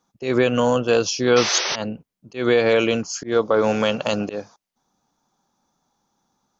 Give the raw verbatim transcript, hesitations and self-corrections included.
They were known as Shuars and they were held in fear by women and their